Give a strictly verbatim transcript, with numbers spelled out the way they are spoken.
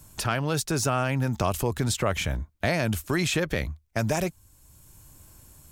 Timeless design and thoughtful construction, and free shipping, and that